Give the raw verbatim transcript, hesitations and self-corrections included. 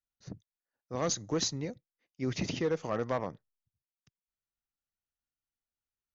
Dɣa seg wass-nni, yewwet-it kra ɣer yiḍarren.